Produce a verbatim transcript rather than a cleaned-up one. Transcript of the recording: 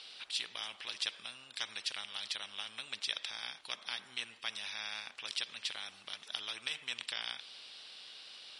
ជាបាលផ្លូវចិត្តហ្នឹងកាន់តែច្រើនឡើងច្រើនឡើងហ្នឹងបញ្ជាក់ថាគាត់អាចមានបញ្ហាផ្លូវចិត្តនឹងច្រើនបាទឥឡូវនេះមានការ